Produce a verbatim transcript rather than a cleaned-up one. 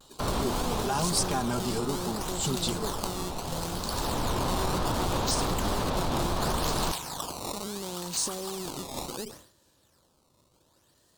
लाओसका नदीहरूको सूची हो।